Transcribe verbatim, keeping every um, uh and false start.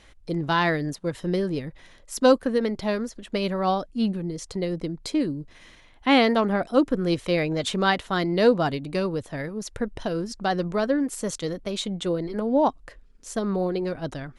Environs were familiar, spoke of them in terms which made her all eagerness to know them too, and on her openly fearing that she might find nobody to go with her, it was proposed by the brother and sister that they should join in a walk, some morning or other.